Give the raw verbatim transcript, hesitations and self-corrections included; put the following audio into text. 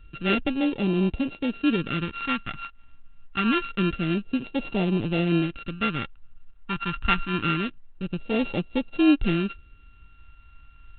rapidly and intensely heated at its surface, and this, in turn, heats the stagnant of air next above it, which is passing on it with a force of fifteen pounds